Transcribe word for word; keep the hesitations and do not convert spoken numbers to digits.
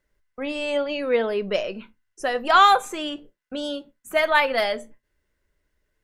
really, really big. So if y'all see me said like this,